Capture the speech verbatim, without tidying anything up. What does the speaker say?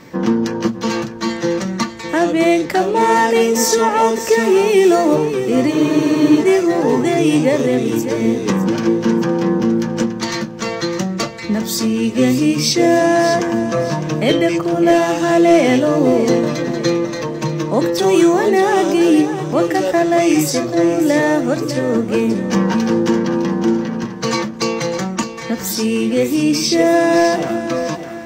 habeenka maalin socodka hilo iriidigooga iga rabtay nafsiga hisha ebe kula haleelo ogto yuwanagi waka kalaysi kula hortooge nafsiga hisha